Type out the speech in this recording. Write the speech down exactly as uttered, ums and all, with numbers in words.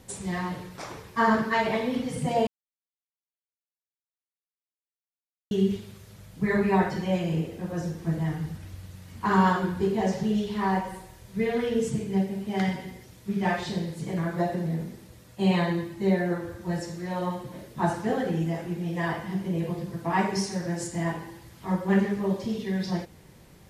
Now, um, I, I need to say where we are today, if it wasn't for them. Um, because we had really significant reductions in our revenue. And there was real possibility that we may not have been able to provide the service that our wonderful teachers like